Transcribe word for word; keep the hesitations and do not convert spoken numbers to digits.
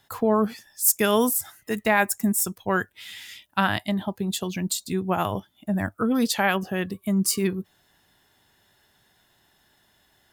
core skills that dads can support uh, in helping children to do well in their early childhood into